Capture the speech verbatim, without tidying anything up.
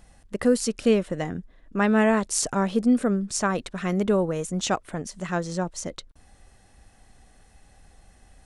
The coast is clear for them. My Marats are hidden from sight behind the doorways and shop fronts of the houses opposite.